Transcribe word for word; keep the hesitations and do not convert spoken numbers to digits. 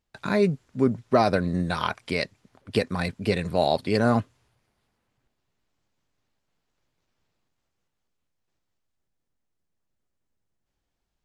I would rather not get get my get involved, you know?